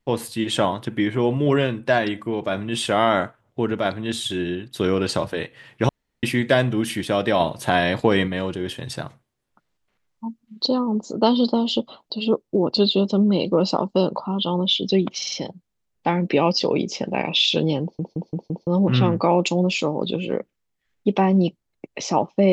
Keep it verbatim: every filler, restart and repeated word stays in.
P O S 机上，就比如说默认带一个百分之十二或者百分之十左右的小费，然后必须单独取消掉才会没有这个选项。这样子，但是但是就是我就觉得美国小费很夸张的是，就以前，当然比较久以前，大概十年，可能我上嗯高中的时候，就是一般你小费。